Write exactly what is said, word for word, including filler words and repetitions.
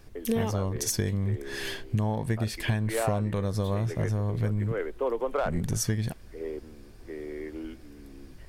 Ja. Also deswegen, no, wirklich kein Front oder sowas. Also wenn, das ist wirklich